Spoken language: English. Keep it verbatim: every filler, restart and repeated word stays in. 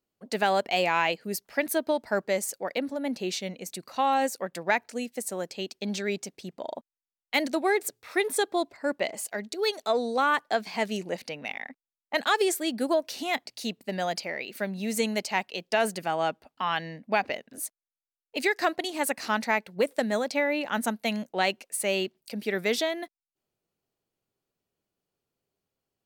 develop A I whose principal purpose or implementation is to cause or directly facilitate injury to people. And the words principal purpose are doing a lot of heavy lifting there. And obviously, Google can't keep the military from using the tech it does develop on weapons. If your company has a contract with the military on something like, say, computer vision,